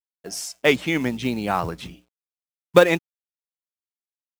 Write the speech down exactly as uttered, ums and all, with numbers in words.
a human genealogy. But in